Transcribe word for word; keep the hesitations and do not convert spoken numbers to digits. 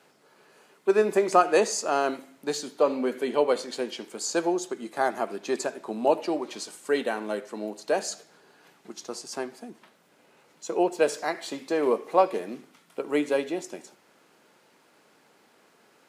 Within things like this, um, this is done with the whole-based extension for civils, but you can have the geotechnical module, which is a free download from Autodesk, which does the same thing. So Autodesk actually do a plugin that reads A G S data.